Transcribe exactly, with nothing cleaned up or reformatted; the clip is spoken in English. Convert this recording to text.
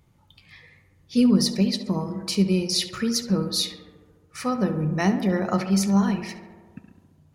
He was faithful to these principles for the remainder of his life.